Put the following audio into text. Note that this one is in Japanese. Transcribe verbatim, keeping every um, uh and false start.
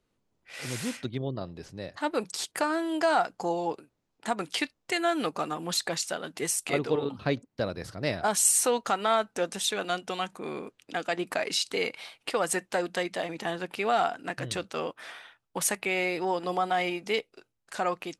でもずっと疑問なんですね。多分気管が、こう、多分キュッてなんのかな、もしかしたらですアルコールけど。入ったらですかね。あ、そうかなって私はなんとなく、なんか理解して、今日は絶対歌いたいみたいな時は、なんかちょっうん。と、お酒を飲まないでカラオケ行っ